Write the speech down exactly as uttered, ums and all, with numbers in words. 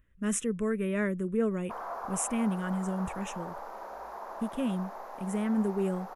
Master Bourgaillard the wheelwright was standing on his own threshold. He came, examined the wheel,